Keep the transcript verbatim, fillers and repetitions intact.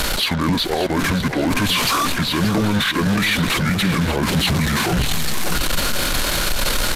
Redaktionelles Arbeiten bedeutet, die Sendungen ständig mit Medieninhalten zu beliefern.